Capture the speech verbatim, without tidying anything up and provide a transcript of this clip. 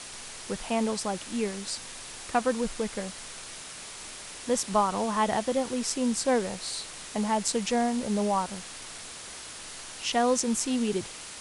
with handles like ears, covered with wicker. This bottle had evidently seen service and had sojourned in the water. Shells and seaweed